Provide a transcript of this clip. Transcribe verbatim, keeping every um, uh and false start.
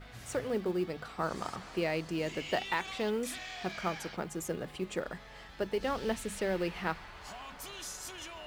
certainly believe in karma, the idea that the actions have consequences in the future, but they don't necessarily have